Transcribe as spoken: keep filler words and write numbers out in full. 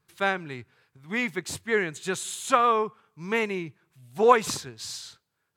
family, we've experienced just so many voices